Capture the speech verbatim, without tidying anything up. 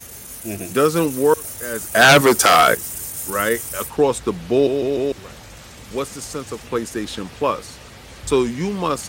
mm-hmm. doesn't work as advertised, right, across the board. What's the sense of PlayStation Plus? So you must